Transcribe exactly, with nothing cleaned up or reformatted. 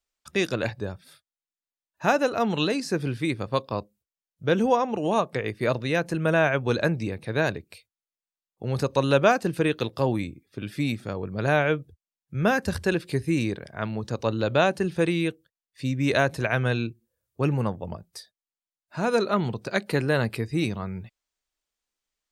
تحقيق الأهداف. هذا الأمر ليس في الفيفا فقط، بل هو أمر واقعي في أرضيات الملاعب والأندية كذلك. ومتطلبات الفريق القوي في الفيفا والملاعب ما تختلف كثير عن متطلبات الفريق في بيئات العمل والمنظمات. هذا الأمر تأكد لنا كثيرا